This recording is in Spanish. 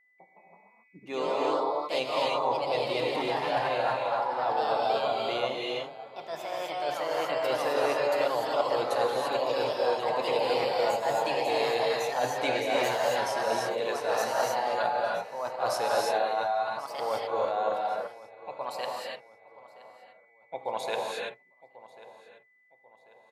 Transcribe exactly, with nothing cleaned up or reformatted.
Yo tengo pendiente una abogada también. Entonces, entonces, entonces, bueno, aprovechando que tienes actividades, actividades interesantes para hacer allá, o explorar, o conocer, o conocer, o conocer, o conocer.